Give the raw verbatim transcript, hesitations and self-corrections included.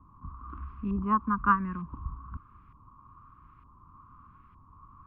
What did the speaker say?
едят на камеру.